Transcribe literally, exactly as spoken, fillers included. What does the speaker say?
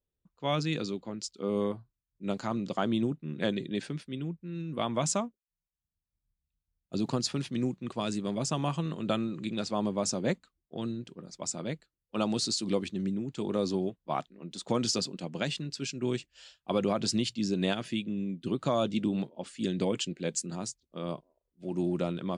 quasi. Also konntest, äh, und dann kamen drei Minuten, äh, nee, nee, fünf Minuten warm Wasser. Also du konntest fünf Minuten quasi warm Wasser machen und dann ging das warme Wasser weg und, oder das Wasser weg. Und dann musstest du, glaube ich, eine Minute oder so warten. Und du konntest das unterbrechen zwischendurch, aber du hattest nicht diese nervigen Drücker, die du auf vielen deutschen Plätzen hast, äh, wo du dann immer